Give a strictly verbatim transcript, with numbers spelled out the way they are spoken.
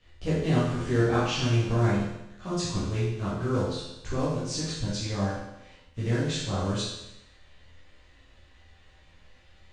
Kept down for fear of outshining bride, consequently not girls, twelve and sixpence a yard. Venerius flowers,